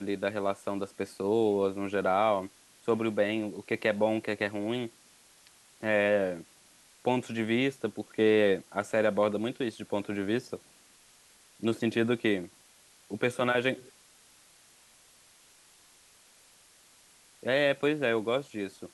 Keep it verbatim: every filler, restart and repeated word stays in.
ali da relação das pessoas, no geral, sobre o bem, o que, que é bom, o que, que é ruim, é, pontos de vista, porque a série aborda muito isso de ponto de vista, no sentido que o personagem... É, pois é, eu gosto disso.